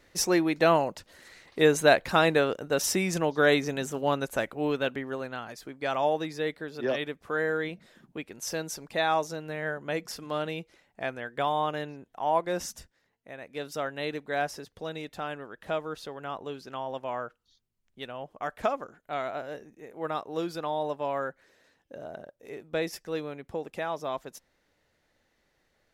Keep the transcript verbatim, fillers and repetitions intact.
Obviously we don't, is that kind of the seasonal grazing is the one that's like, ooh, that'd be really nice. We've got all these acres of yep. native prairie. We can send some cows in there, make some money, and they're gone in August, and it gives our native grasses plenty of time to recover, so we're not losing all of our, you know, our cover. Uh, we're not losing all of our, uh, it, basically when we pull the cows off, it's